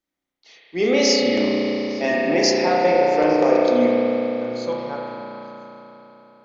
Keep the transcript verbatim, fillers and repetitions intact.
We miss you and miss having a friend like you. I'm so happy.